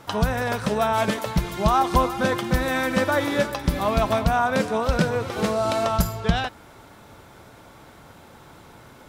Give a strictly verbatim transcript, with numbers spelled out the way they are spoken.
واخوانك واخفك من بيك او حمامك واخوانك